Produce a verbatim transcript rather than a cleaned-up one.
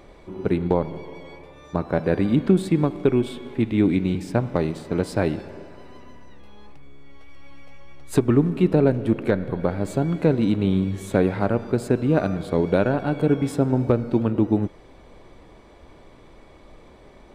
Primbon. Maka dari itu simak terus video ini sampai selesai. Sebelum kita lanjutkan pembahasan kali ini, saya harap kesediaan saudara agar bisa membantu mendukung